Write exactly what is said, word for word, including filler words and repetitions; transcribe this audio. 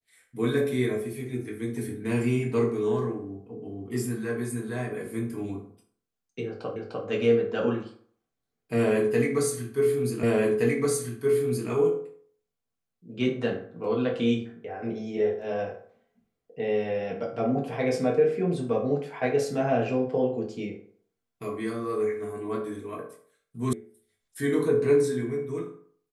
بقول لك ايه، انا في فكره ايفنت في دماغي ضرب نار و- وباذن الله باذن الله هيبقى ايفنت موت. ايه ده؟ طب ده جامد، ده قول لي. آه انت ليك بس في البرفيومز آه انت ليك بس في البرفيومز الاول. جدا، بقول لك ايه يعني آه آه ب- بموت في حاجه اسمها بيرفيومز، وبموت في حاجه اسمها جون بول جوتيه. طب يلا ده احنا هنودي دلوقتي. بص، في لوكال براندز اليومين دول